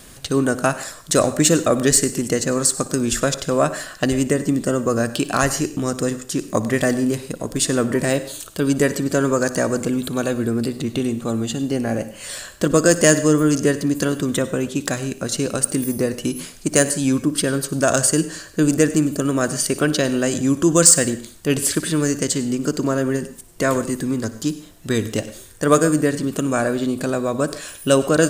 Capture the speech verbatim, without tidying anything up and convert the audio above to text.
ठेवू नका. जे official updates येतील त्याच्यावरच फक्त विश्वास ठेवा. आणि विद्यार्थी मित्रांनो बघा की आज ही महत्त्वाची अपडेट आलेली आहे, ऑफिशियल अपडेट आहे. तर विद्यार्थी मित्रांनो बघा त्याबद्दल मी तुम्हाला व्हिडिओमध्ये डिटेल इन्फॉर्मेशन देणार आहे. तर बघा त्याचबरोबर विद्यार्थी मित्रांनो तुमच्यापैकी काही असे असतील विद्यार्थी की त्यांचं यूट्यूब चॅनलसुद्धा असेल. तर विद्यार्थी मित्रांनो माझं सेकंड चॅनल आहे यूट्यूबर्ससाठी, तर डिस्क्रिप्शनमध्ये त्याची लिंक तुम्हाला मिळेल, त्यावरती तुम्ही नक्की भेट द्या. तर बघा विद्यार्थी मित्रांनो बारावीच्या निकालाबाबत लवकरच